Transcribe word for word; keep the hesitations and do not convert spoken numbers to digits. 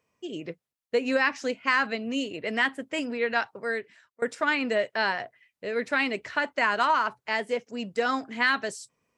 need, that you actually have a need. And that's the thing. We are not, we're, we're trying to, uh, we're trying to cut that off as if we don't have a